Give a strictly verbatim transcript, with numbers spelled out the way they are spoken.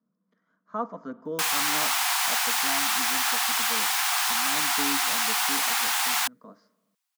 Half of the gold coming out of the ground isn't profitable, the mine based on the true exploitation cost.